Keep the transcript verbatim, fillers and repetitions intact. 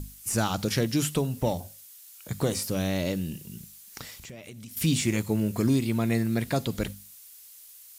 cioè giusto un po', e questo è, cioè è difficile comunque, lui rimane nel mercato per